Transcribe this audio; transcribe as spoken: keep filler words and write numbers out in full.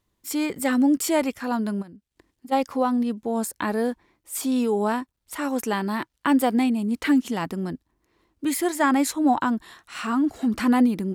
से जामुं थियारि खालामदोंमोन, जायखौ आंनि बस आरो सि इ अ आ साहस लाना आनजाद नायनायनि थांखि लादोंमोन। बिसोर जानाय समाव आं हां हमथाना नेदोंमोन।